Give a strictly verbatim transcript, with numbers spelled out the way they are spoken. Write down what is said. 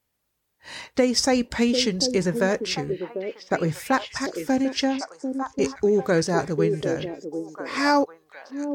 They say patience is a virtue, that with flat pack furniture, it all goes out the window. How